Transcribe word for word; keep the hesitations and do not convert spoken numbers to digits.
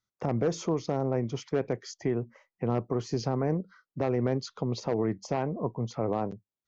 També s'usa en la indústria tèxtil i en el processament d'aliments com saboritzant o conservant.